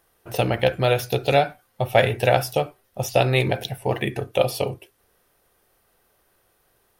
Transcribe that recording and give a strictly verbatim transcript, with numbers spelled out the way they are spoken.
Nagy szemeket meresztett rá, a fejét rázta, aztán németre fordította a szót.